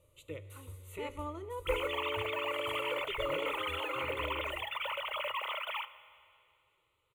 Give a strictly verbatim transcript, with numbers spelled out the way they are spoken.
して、はい、セーフ